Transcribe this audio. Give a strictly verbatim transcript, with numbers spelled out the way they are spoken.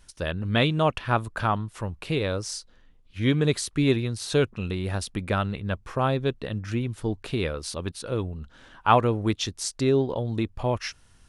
then may not have come from chaos. Human experience certainly has begun in a private and dreamful chaos of its own, out of which it still only partially